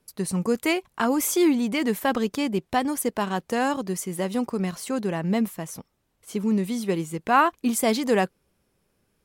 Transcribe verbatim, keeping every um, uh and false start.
de son côté, a aussi eu l'idée de fabriquer des panneaux séparateurs de ses avions commerciaux de la même façon. Si vous ne visualisez pas, il s'agit de la